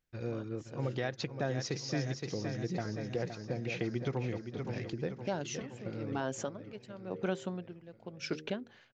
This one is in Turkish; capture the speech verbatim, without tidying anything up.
Ee, ama gerçekten sessizlik de olabilir. Yani gerçekten bir şey, bir durum yoktur belki de. Ya şunu söyleyeyim ben sana. Geçen bir operasyon müdürüyle konuşurken